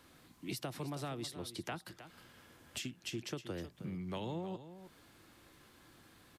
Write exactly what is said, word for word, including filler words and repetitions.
istá forma závislosti, tak? Či, či čo to je? No,